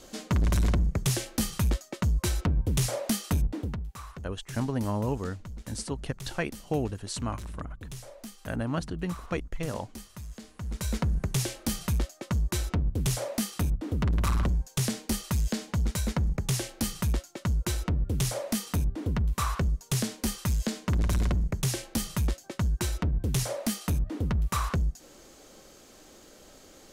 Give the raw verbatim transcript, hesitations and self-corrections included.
I was trembling all over, and still kept tight hold of his smock frock, and I must have been quite pale.